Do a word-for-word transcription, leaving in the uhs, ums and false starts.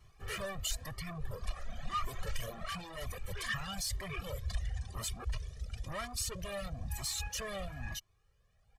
approached the temple, it became clear that the task ahead was once again the strange